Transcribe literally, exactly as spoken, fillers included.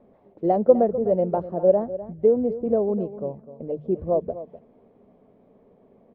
La han convertido en embajadora de un estilo único en el hip hop.